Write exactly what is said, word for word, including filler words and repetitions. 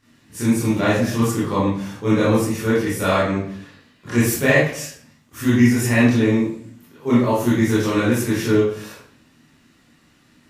sind zum gleichen Schluss gekommen. Und da muss ich wirklich sagen, Respekt für dieses Handling und auch für diese journalistische